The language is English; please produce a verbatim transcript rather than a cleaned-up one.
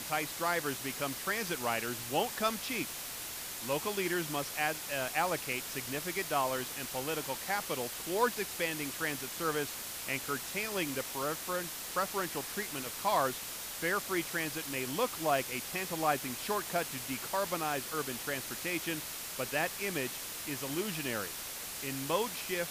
entice drivers to become transit riders won't come cheap. Local leaders must add, uh, allocate significant dollars and political capital towards expanding transit service and curtailing the prefer- preferential treatment of cars. Fare-free transit may look like a tantalizing shortcut to decarbonize urban transportation, but that image is illusionary. In mode shift